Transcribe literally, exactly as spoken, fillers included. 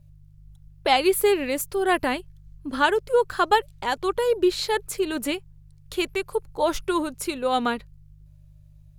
প্যারিসের রেস্তোরাঁটায় ভারতীয় খাবার এতটাই বিস্বাদ ছিল যে খেতে খুব কষ্ট হচ্ছিল আমার।